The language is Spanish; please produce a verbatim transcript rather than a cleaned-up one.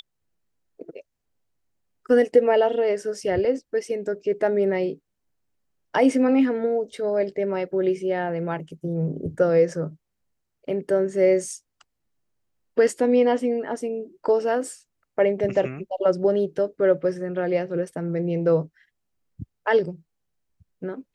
Con el tema de las redes sociales, pues siento que también hay, ahí se maneja mucho el tema de publicidad, de marketing y todo eso. Entonces, pues también hacen, hacen cosas para intentar Ujú. pintarlas bonito, pero pues en realidad solo están vendiendo algo, ¿no?